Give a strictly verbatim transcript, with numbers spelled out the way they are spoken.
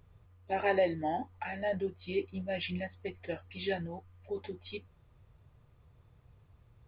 Parallèlement, Alain Dodier imagine l'inspecteur Pijanot, prototype.